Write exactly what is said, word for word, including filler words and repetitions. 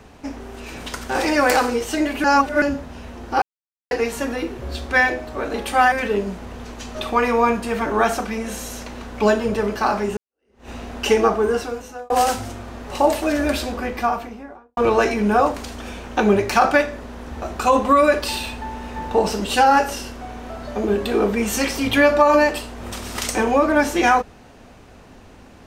Uh, anyway, on the signature album, uh, they said they spent, or they tried in twenty-one different recipes, blending different coffees, came up with this one. So uh, hopefully there's some good coffee here. I'm going to let you know. I'm going to cup it, uh, cold brew it, pull some shots. I'm going to do a V sixty drip on it, and we're going to see how